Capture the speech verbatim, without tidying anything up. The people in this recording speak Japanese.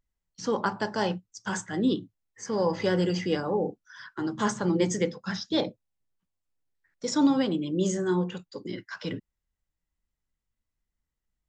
そう、あったかいパスタに、そう、フィアデルフィアを、あの、パスタの熱で溶かして、で、その上にね、水菜をちょっとね、かける。